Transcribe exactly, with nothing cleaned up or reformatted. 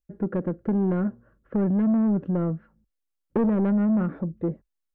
كتبت لها for Lama with love، إلى لما مع حبي.